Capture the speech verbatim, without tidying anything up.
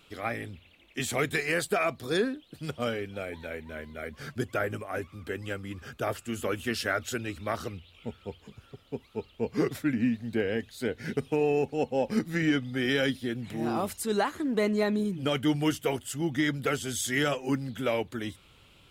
Rein. Ist heute erster April? Nein, nein, nein, nein, nein. Mit deinem alten Benjamin darfst du solche Scherze nicht machen. Fliegende Hexe. Wie im Märchenbuch. Hör auf zu lachen, Benjamin. Na, du musst doch zugeben, das ist sehr unglaublich.